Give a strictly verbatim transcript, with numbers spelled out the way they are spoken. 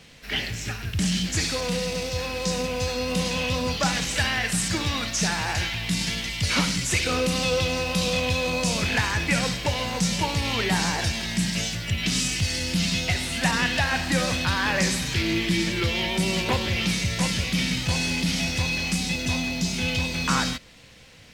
Chico, vas a escuchar Chico Radio Popular. Es la radio al estilo